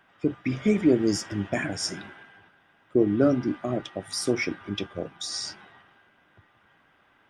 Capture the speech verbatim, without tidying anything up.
Your behavior is embarrassing. Go learn the art of social intercourse.